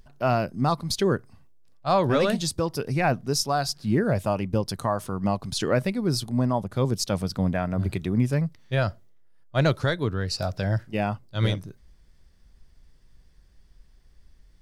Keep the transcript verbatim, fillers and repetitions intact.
Uh, Malcolm Stewart. Oh, really? I think he just built it. Yeah, this last year, I thought he built a car for Malcolm Stewart. I think it was when all the COVID stuff was going down. Nobody mm. could do anything. Yeah. I know Craig would race out there. Yeah. I mean, yeah.